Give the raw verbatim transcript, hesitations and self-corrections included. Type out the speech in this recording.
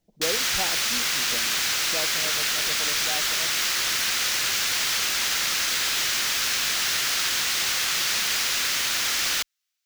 داریم تأکید میکنیم. شاید شما قسمت خلاصه درس